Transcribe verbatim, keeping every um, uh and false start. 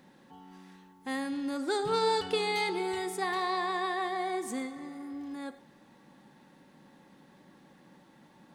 And the look in his eyes